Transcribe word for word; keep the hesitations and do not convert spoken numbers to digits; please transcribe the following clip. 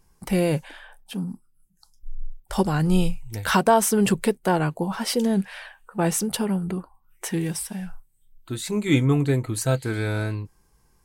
좀 더 많이 네. 가닿았으면 좋겠다라고 하시는 그 말씀처럼도 들렸어요. 또 신규 임용된 교사들은